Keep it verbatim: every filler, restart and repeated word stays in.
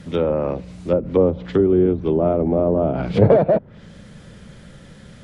Uh, that bus truly is the light of my life.